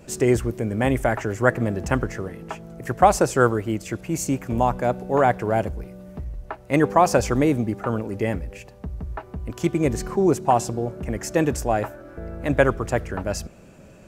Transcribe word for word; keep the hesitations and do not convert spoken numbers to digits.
stays within the manufacturer's recommended temperature range. If your processor overheats, your P C can lock up or act erratically, and your processor may even be permanently damaged. And keeping it as cool as possible can extend its life and better protect your investment.